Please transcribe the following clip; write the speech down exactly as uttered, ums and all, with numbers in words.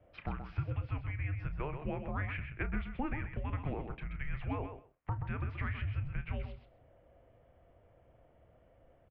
Spread civil disobedience and non-cooperation, and there's plenty of political opportunity as well, from demonstrations and vigils